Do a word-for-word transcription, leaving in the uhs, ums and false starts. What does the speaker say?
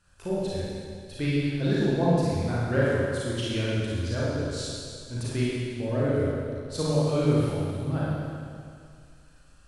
Thought him to be a little wanting in that reverence which he owed to his elders, and to be, moreover, somewhat overfond of money.